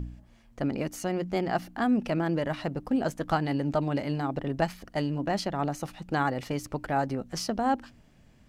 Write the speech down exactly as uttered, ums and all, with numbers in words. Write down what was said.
ثمانية وتسعين واثنين اف ام. كمان بنرحب بكل أصدقائنا اللي انضموا لنا عبر البث المباشر على صفحتنا على الفيسبوك راديو الشباب.